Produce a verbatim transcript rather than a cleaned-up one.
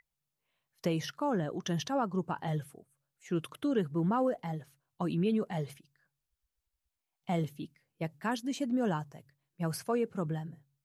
W tej szkole uczęszczała grupa elfów, wśród których był mały elf o imieniu Elfik. Elfik, jak każdy siedmiolatek, miał swoje problemy.